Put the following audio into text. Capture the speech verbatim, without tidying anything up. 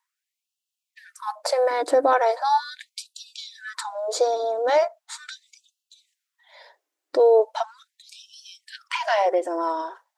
아침에 출발해서 점심을 또 밥 먹기 전에 카페 가야 되잖아.